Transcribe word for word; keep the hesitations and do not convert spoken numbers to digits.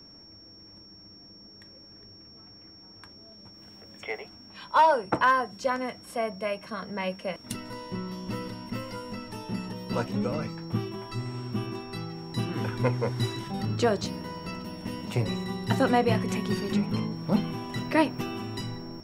Jenny? Oh, uh, Janet said they can't make it. Lucky guy. George. Jenny. I thought maybe I could take you for a drink. What? Great.